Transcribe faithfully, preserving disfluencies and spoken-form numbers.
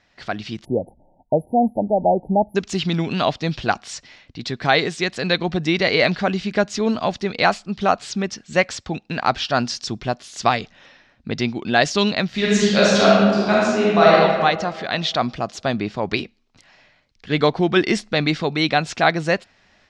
qualifiziert. Estland stand dabei knapp siebzig Minuten auf dem Platz. Die Türkei ist jetzt in der Gruppe D der E M-Qualifikation auf dem ersten Platz mit sechs Punkten Abstand zu Platz zwei. Mit den guten Leistungen empfiehlt sich Özcan so ganz nebenbei auch weiter für einen Stammplatz beim B V B. Gregor Kobel ist beim B V B ganz klar gesetzt.